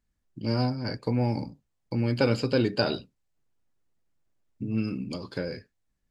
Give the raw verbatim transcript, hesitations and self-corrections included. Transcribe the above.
Ah, es como, como internet satelital. Mm, ok.